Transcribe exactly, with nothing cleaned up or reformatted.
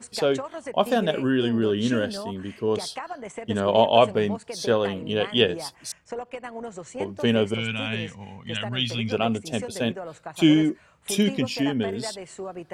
So I found that really, really interesting because, you know, I, I've been selling, you know, yes, or Vino Verde or, you know, Rieslings at under ten percent to to consumers